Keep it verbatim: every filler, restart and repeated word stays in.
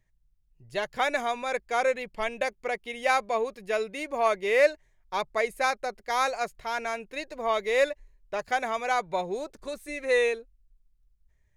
जखन हमर कर रिफंडक प्रक्रिया बहुत जल्दी भऽ गेल आ पैसा तत्काल स्थानांतरित भऽ गेल तखन हमरा बहुत खुशी भेल।